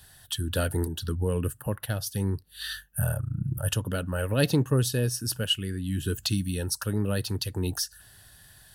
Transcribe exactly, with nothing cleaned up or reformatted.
to diving into the world of podcasting. Um, I talk about my writing process, especially the use of T V and screenwriting techniques.